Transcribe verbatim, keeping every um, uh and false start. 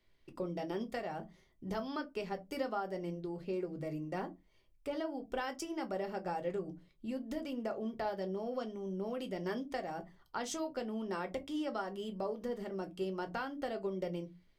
ಕೊಂಡ ನಂತರ ಧಮ್ಮಕ್ಕೆ ಹತ್ತಿರವಾದನೆಂದು ಹೇಳುವುದರಿಂದ ಕೆಲವು ಪ್ರಾಚೀನ ಬರಹಗಾರರು ಯುದ್ಧದಿಂದ ಉಂಟಾದ ನೋವನ್ನು ನೋಡಿದ ನಂತರ ಅಶೋಕನು ನಾಟಕೀಯವಾಗಿ ಬೌದ್ಧಧರ್ಮಕ್ಕೆ ಮತಾಂತರಗೊಂಡನೆಂದು